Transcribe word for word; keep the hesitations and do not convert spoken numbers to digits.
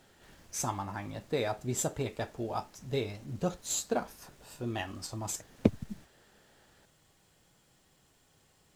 sammanhanget, det är att vissa pekar på att det är dödsstraff för män som har